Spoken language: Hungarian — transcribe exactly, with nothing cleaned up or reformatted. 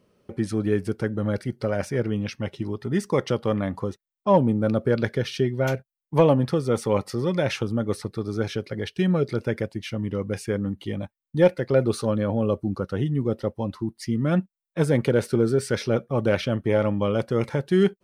epizódjegyzetekbe, mert itt találsz érvényes meghívót a Discord csatornánkhoz, ahol minden nap érdekesség vár, valamint hozzászólhatsz az adáshoz, megoszthatod az esetleges témaötleteket is, amiről beszélnünk kéne. Gyertek ledoszolni a honlapunkat a hídnyugatra pont hu címen, ezen keresztül az összes adás em pé háromban letölthető,